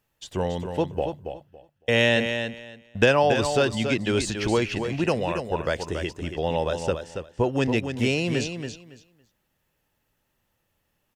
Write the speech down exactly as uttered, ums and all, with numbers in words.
He's throwing the football. And then all of a sudden you get into a situation, and we don't want our quarterbacks to hit people and all that stuff. But when the game is